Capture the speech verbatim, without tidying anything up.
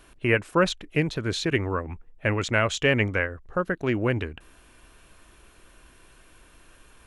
He had frisked into the sitting room and was now standing there, perfectly winded.